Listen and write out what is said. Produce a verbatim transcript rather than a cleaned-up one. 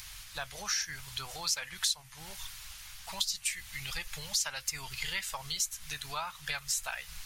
La brochure de Rosa Luxemburg constitue une réponse à la théorie réformiste d'Edward Bernstein.